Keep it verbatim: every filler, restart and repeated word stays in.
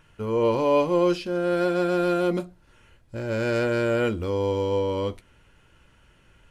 Hashem Elok